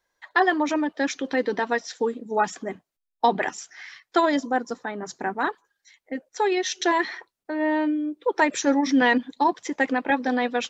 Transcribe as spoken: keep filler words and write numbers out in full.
ale możemy też tutaj dodawać swój własny obraz. To jest bardzo fajna sprawa. Co jeszcze? Tutaj przeróżne opcje, tak naprawdę